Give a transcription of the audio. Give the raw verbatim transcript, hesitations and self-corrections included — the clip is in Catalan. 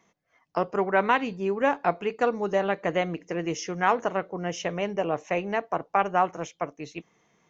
El programari lliure aplica el model acadèmic tradicional de reconeixement de la feina per part d'altres participants.